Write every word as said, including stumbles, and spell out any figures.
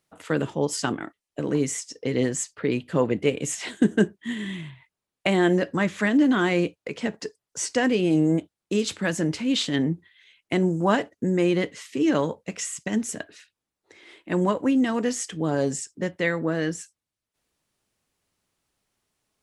for the whole summer. At least it is pre-COVID days. And my friend and I kept studying each presentation and what made it feel expensive. And what we noticed was that there was